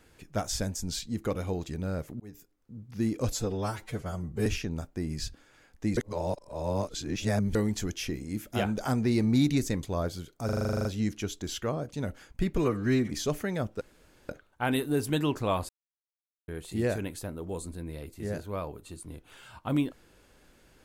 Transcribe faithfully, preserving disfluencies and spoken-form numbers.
that sentence, you've got to hold your nerve, with the utter lack of ambition that these these are, are going to achieve, and, yeah. and the immediate implies, as, as you've just described, you know, people are really suffering out there. And it, there's middle class yeah. to an extent that wasn't in the eighties yeah. as well, which is new. I mean,